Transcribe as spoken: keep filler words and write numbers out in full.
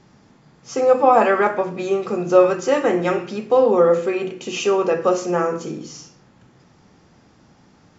Singapore had a rep of being conservative and young people were afraid to show their personalities